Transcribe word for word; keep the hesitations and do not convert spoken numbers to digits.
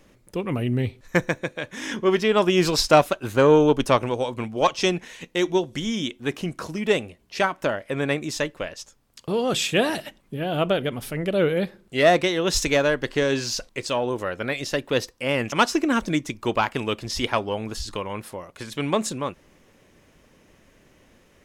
Don't remind me. We'll be doing all the usual stuff, though. We'll be talking about what we've been watching. It will be the concluding chapter in the nineties side quest. Oh, shit. Yeah, I better get my finger out, eh? Yeah, get your list together because it's all over. The nineties side quest ends. I'm actually going to have to need to go back and look and see how long this has gone on for because it's been months and months.